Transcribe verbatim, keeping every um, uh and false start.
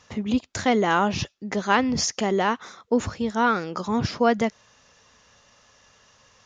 public très large, Gran Scala offrira un grand choix d'activités.